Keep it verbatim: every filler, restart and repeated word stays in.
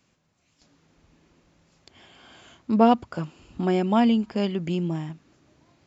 бабка моя маленькая любимая